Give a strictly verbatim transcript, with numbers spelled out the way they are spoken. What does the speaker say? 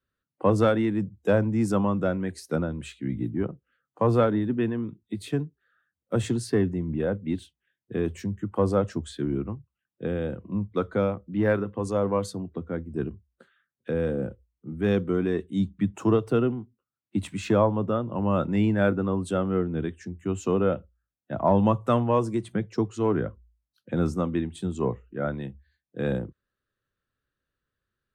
Pazar yeri dendiği zaman denmek istenenmiş gibi geliyor. Pazar yeri benim için aşırı sevdiğim bir yer. Bir, e, çünkü pazar çok seviyorum. E, mutlaka bir yerde pazar varsa mutlaka giderim. E, ve böyle ilk bir tur atarım hiçbir şey almadan ama neyi nereden alacağımı öğrenerek. Çünkü o sonra ya, almaktan vazgeçmek çok zor ya. En azından benim için zor. Yani e,